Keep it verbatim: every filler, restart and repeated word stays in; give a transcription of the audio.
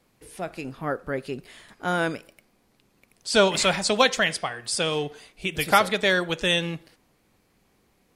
fucking heartbreaking. Um, so, so, so what transpired? So he, the cops like, get there within